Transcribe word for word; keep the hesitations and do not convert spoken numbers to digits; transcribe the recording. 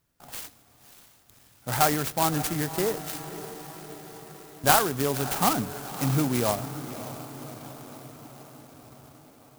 Or how you're responding to your kids. That reveals a ton in who we are.